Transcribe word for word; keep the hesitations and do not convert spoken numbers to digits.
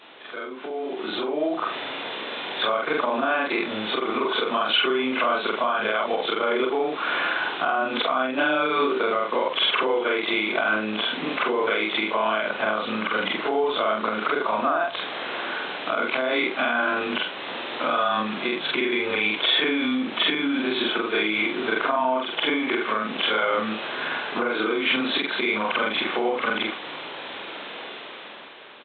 Go for Zorg. So I click on that, it sort of looks at my screen, tries to find out what's available, and I know that I've got twelve eighty and twelve eighty by one thousand twenty-four, so I'm going to click on that. Okay, and um, it's giving me two, two, this is for the, the card, two different um, resolutions, sixteen or twenty-four, twenty-four.